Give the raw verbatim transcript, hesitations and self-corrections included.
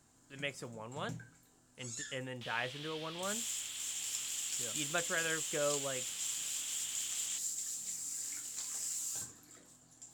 that makes a one one and and then dies into a one one. Yeah. You'd much rather go like